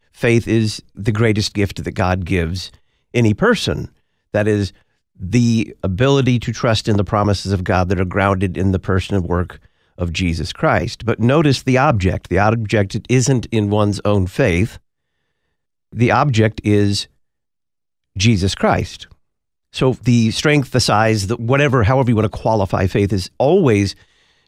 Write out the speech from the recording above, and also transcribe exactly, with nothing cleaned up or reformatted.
Faith is the greatest gift that God gives any person. That is, the ability to trust in the promises of God that are grounded in the person and work of Jesus Christ. But notice the object. The object isn't in one's own faith. The object is Jesus Christ. So the strength, the size, the whatever, however you want to qualify faith, is always